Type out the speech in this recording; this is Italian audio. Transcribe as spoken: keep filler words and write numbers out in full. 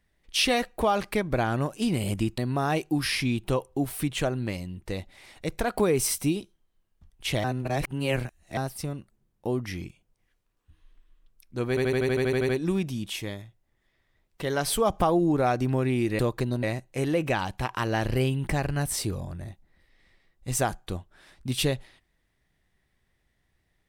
C'è qualche brano inedito mai uscito ufficialmente e tra questi c'è Generation O G, dove lui dice che la sua paura di morire che non è, è legata alla reincarnazione. Esatto, dice